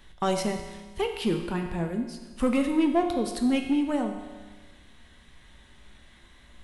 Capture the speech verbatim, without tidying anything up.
I said, "Thank you, kind parents, for giving me bottles to make me well."